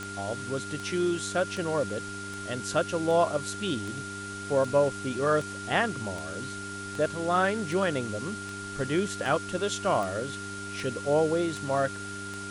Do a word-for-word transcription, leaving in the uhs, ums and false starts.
was to choose such an orbit and such a law of speed for both the Earth and Mars that a line joining them, produced out to the stars, should always mark